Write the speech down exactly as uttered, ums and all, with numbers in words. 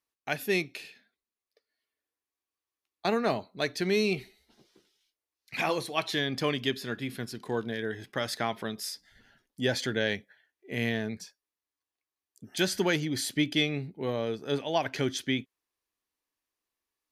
I think I don't know. Like, to me, I was watching Tony Gibson, our defensive coordinator, his press conference yesterday, and just the way he was speaking was, was a lot of coach speak.